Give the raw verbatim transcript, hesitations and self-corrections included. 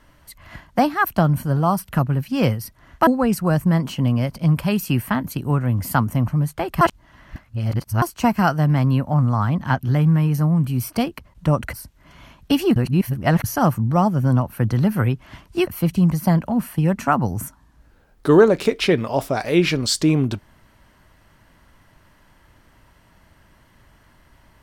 They have done for the last couple of years, but always worth mentioning it in case you fancy ordering something from a steakhouse. Just check out their menu online at les maisons du steak dot com. If you use it yourself rather than opt for delivery, you get fifteen percent off for your troubles. Gorilla Kitchen offer Asian steamed